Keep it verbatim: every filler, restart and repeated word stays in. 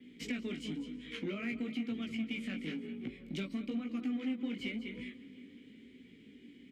চেষ্টা করছি, লড়াই করছি তোমার স্মৃতির সাথে। যখন তোমার কথা মনে পড়ছে